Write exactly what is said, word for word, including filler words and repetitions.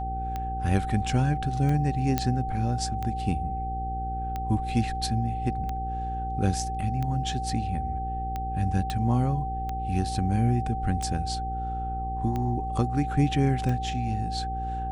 I have contrived to learn that he is in the palace of the king, who keeps him hidden, lest anyone should see him, and that tomorrow he is to marry the princess, who, ugly creature that she is,